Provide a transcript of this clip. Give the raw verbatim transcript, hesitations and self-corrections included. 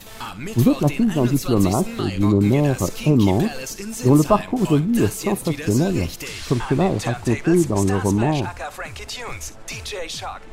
Vous êtes la fille d'un diplomate d'une mère aimante dont le parcours de vie est sensationnel, comme cela est raconté dans le roman